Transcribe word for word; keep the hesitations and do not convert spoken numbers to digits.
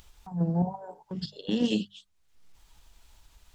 อ๋อโอเค